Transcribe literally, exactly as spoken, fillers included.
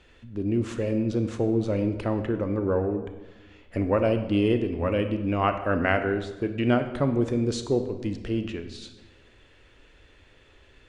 the new friends and foes I encountered on the road, and what I did and what I did not are matters that do not come within the scope of these pages.